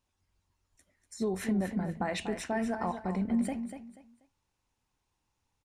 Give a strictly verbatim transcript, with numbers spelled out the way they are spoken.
So findet man beispielsweise auch bei den Insekten.